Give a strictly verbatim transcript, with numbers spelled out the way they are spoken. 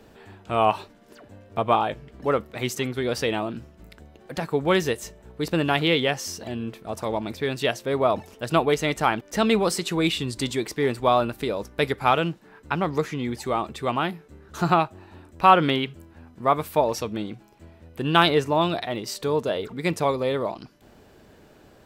Oh, bye-bye. What up, Hastings? What you got to say now, then? Deckle, what is it? We spend the night here? Yes. And I'll talk about my experience? Yes, very well. Let's not waste any time. Tell me, what situations did you experience while in the field? Beg your pardon? I'm not rushing you to, out, to am I? Haha. Pardon me. Rather thoughtless of me. The night is long and it's still day. We can talk later on.